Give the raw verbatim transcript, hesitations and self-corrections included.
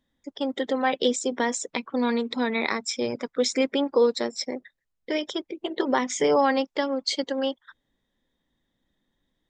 তো কিন্তু তোমার এসি বাস এখন অনেক ধরনের আছে, তারপর স্লিপিং কোচ আছে। তো এক্ষেত্রে কিন্তু বাসেও অনেকটা হচ্ছে তুমি